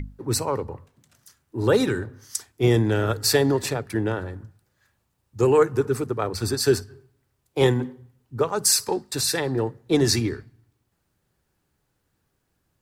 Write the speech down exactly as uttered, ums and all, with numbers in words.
It was audible. Later, in uh, Samuel chapter nine, the Lord, that's what the Bible says. It says, and God spoke to Samuel in his ear.